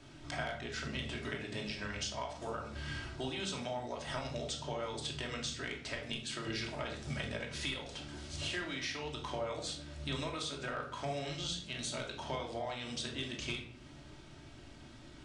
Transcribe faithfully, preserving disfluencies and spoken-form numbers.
package from Integrated Engineering Software. We'll use a model of Helmholtz coils to demonstrate techniques for visualizing the magnetic field. Here we show the coils. You'll notice that there are cones inside the coil volumes that indicate